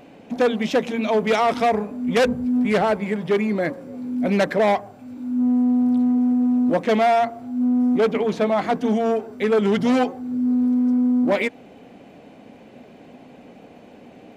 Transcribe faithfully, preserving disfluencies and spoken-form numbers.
بشكل أو بآخر يد في هذه الجريمة النكراء، وكما يدعو سماحته إلى الهدوء وإلى